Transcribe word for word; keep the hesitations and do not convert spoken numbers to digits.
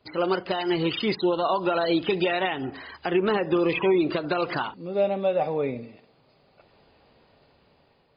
isla markaana heshiis wada ogol ay ka gaaraan arrimaha doorashooyinka dalka mudane madaxweyne